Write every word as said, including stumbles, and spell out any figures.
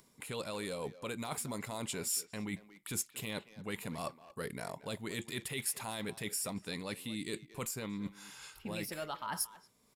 kill Elio, but it knocks him unconscious, and we just can't wake him up right now. Like we, it, it takes time. It takes something. Like he, it puts him. He like, needs to go to the hospital.